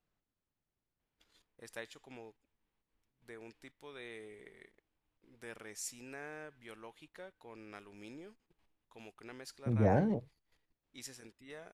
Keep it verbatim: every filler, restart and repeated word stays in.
Está hecho como de un tipo de, de resina biológica con aluminio, como que una mezcla rara, Ya, y se sentía